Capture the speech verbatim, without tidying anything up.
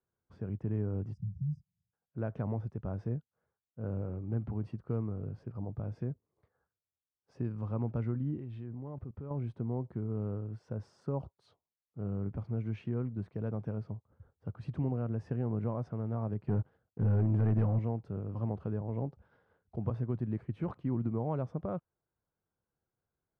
série télé euh, Disney plus. Là, clairement, c'était pas assez. Euh, même pour une sitcom, euh, c'est vraiment pas assez. C'est vraiment pas joli et j'ai moi un peu peur justement que euh, ça sorte euh, le personnage de She-Hulk de ce qu'elle a d'intéressant. C'est-à-dire que si tout le monde regarde la série en mode genre ah c'est un nanar avec euh, euh, une vallée dérangeante, euh, vraiment très dérangeante, qu'on passe à côté de l'écriture qui au demeurant a l'air sympa.